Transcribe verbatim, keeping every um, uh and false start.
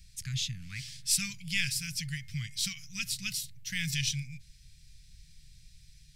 discussion. Like, so yes, that's a great point. So let's let's transition.